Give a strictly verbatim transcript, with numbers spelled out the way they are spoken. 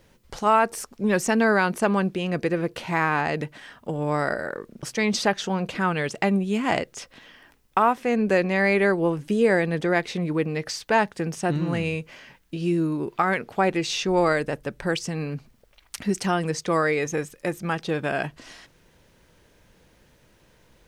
Plots, you know, center around someone being a bit of a cad or strange sexual encounters. And yet, often the narrator will veer in a direction you wouldn't expect, and suddenly mm. you aren't quite as sure that the person who's telling the story is as, as much of a